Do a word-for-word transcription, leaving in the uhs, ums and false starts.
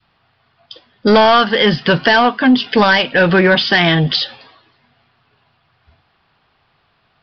Love is the falcon's flight over your sands.